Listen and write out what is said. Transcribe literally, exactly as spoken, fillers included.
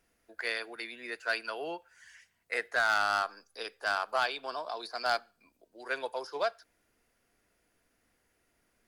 guke gure ibilbidetxoa egin dugu, eta, eta bai, bueno, hau izan da urrengo pausu bat,